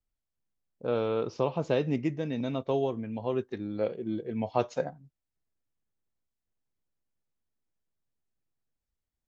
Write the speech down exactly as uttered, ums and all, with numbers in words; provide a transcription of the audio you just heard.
آه، الصراحة ساعدني جدا إن أنا أطور من مهارة ال- ال- المحادثة يعني.